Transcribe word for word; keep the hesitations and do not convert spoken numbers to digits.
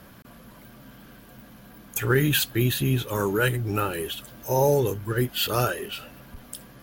Three species are recognized, all of great size.